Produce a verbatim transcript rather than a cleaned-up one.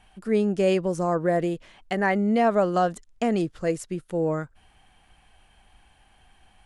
Green Gables already, and I never loved any place before.